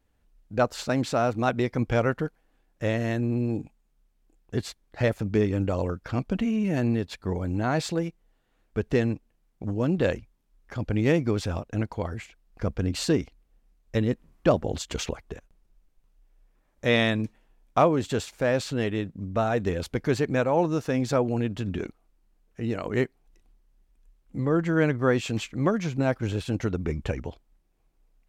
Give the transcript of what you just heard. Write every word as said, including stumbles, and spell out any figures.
about the same size, might be a competitor, and it's half a billion dollar company and it's growing nicely. But then one day, Company A goes out and acquires Company C, and it doubles just like that. And I was just fascinated by this because it met all of the things I wanted to do. You know, it, merger integrations, mergers and acquisitions are the big table.